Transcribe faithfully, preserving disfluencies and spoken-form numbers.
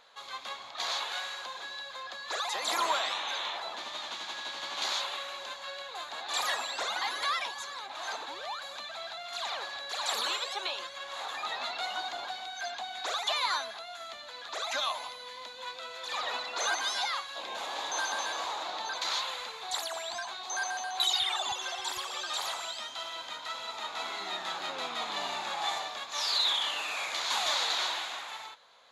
Take it away. I've got it. Leave it to me. Get him. Go.